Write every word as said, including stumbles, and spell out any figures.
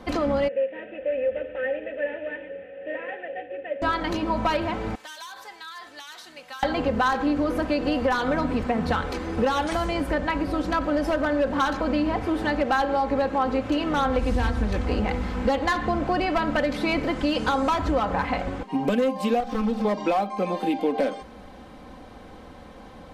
तो उन्होंने देखा कि कोई युवक पानी में पड़ा हुआ है। फिलहाल मृतक की पहचान नहीं हो पाई है। तालाब से लाश निकालने के बाद ही हो सकेगी ग्रामीणों की पहचान। ग्रामीणों ने इस घटना की सूचना पुलिस और वन विभाग को दी है। सूचना के बाद मौके पर पहुंची टीम मामले की जांच में जुट गई है। घटना कुनकुरी वन परिक्षेत्र की अंबाचुआ का है। बने जिला प्रमुख व ब्लॉक प्रमुख रिपोर्टर।